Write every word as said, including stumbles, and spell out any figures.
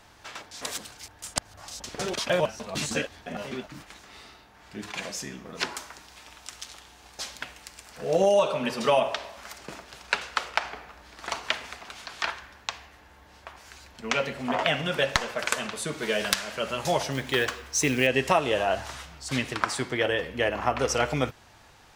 Tryck på silver. Åh, det kommer bli så bra. Jag tror att det kommer bli ännu bättre faktiskt än på Superguiden här, för att den har så mycket silvriga detaljer här som inte riktigt Superguiden hade, så det här kommer